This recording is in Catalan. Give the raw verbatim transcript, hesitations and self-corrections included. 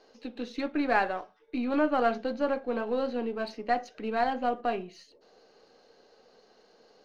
institució privada i una de les dotze reconegudes universitats privades del país.